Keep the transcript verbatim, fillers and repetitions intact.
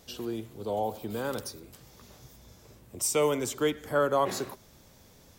with all humanity. And so in this great paradoxical